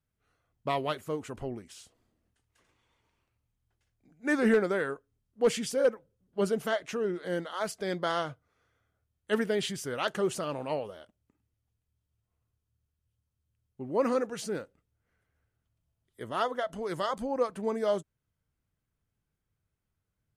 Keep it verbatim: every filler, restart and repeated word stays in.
by white folks or police. Neither here nor there. What she said was in fact true, and I stand by everything she said. I co-sign on all that. With one hundred percent. If I got pulled, if I pulled up to one of y'all's